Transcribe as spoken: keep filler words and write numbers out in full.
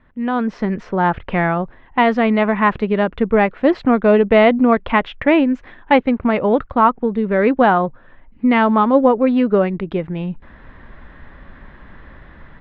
"Nonsense," laughed Carol. "As I never have to get up to breakfast, nor go to bed, nor catch trains, I think my old clock will do very well. Now, Mamma, what were you going to give me?"